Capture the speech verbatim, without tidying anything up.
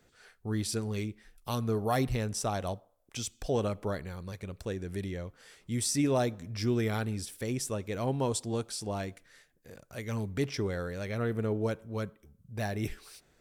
recently. On the right-hand side, I'll just pull it up right now. I'm not going to play the video. You see like Giuliani's face, like it almost looks like like an obituary. Like I don't even know what what that is.